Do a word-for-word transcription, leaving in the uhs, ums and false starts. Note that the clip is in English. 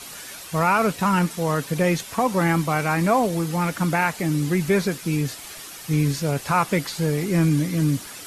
We're out of time for today's program, but I know we want to come back and revisit these these uh, topics uh, in in